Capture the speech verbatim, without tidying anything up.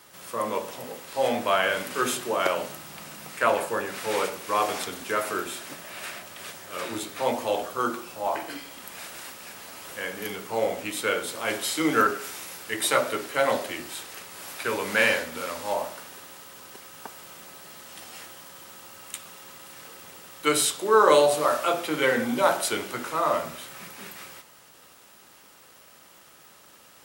from a poem by an erstwhile California poet, Robinson Jeffers. Uh, it was a poem called Hurt Hawk. And in the poem he says, "I'd sooner accept the penalties, kill a man than a hawk." The squirrels are up to their nuts in pecans.